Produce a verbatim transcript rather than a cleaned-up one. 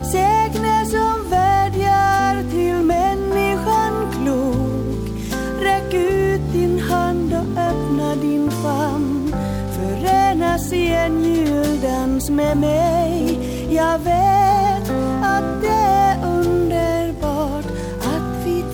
Sägner som vädjar till människan klok, räck ut din hand och öppna din famn. Förenas i en juldans med mig. Jag vet att det är underbart